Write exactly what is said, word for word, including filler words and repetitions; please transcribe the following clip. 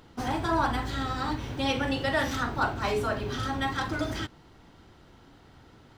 มาได้ตลอดนะคะยังไงวันนี้ก็เดินทางปลอดภัยสวัสดิภาพนะคะคุณลูกค้า